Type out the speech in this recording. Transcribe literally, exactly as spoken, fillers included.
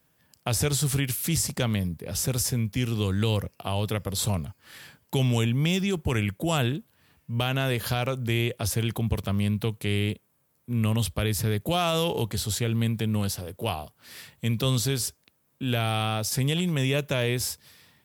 hacer sufrir físicamente, hacer sentir dolor a otra persona, como el medio por el cual van a dejar de hacer el comportamiento que no nos parece adecuado o que socialmente no es adecuado. Entonces, la señal inmediata es